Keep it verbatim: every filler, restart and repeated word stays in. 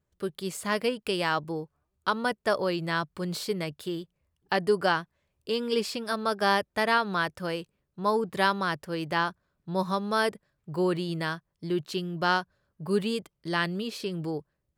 ꯃꯅꯤꯄꯨꯔꯒꯤ ꯁꯥꯒꯩ ꯀꯌꯥꯕꯨ ꯑꯃꯠꯇ ꯑꯣꯏꯅ ꯄꯨꯟꯁꯤꯟꯅꯈꯤ, ꯑꯗꯨꯒ ꯏꯪ ꯂꯤꯁꯤꯡ ꯑꯃꯒ ꯇꯔꯥꯃꯥꯊꯣꯏ ꯃꯧꯗ꯭ꯔꯥꯃꯥꯊꯣꯢꯗ ꯃꯣꯍꯝꯃꯗ ꯘꯣꯔꯤꯅ ꯂꯨꯆꯤꯡꯕ ꯘꯨꯔꯤꯗ ꯂꯥꯟꯃꯤꯁꯤꯡꯕꯨ